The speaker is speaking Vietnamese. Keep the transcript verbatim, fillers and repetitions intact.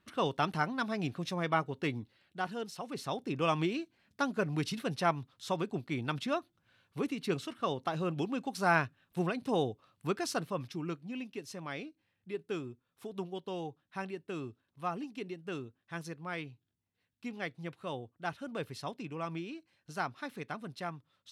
Xuất khẩu tám tháng năm hai nghìn không trăm hai mươi ba của tỉnh đạt hơn sáu phẩy sáu tỷ đô la Mỹ, tăng gần mười chín phần trăm so với cùng kỳ năm trước. Với thị trường xuất khẩu tại hơn bốn mươi quốc gia, vùng lãnh thổ với các sản phẩm chủ lực như linh kiện xe máy, điện tử, phụ tùng ô tô, hàng điện tử và linh kiện điện tử, hàng dệt may. Kim ngạch nhập khẩu đạt hơn bảy phẩy sáu tỷ đô la Mỹ, giảm hai phẩy tám phần trăm